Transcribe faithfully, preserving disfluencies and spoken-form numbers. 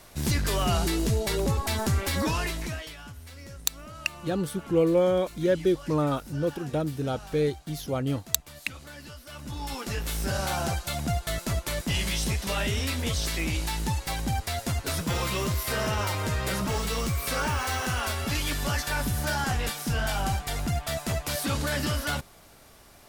стекла. Yamsou Klolo, Yebe Plan, Notre-Dame de la Paix, Исуанион. Все пройдет, забудется, и мечты твои мечты сбудутся, сбудутся. Ты не плачь, красавица, все пройдет, забудется.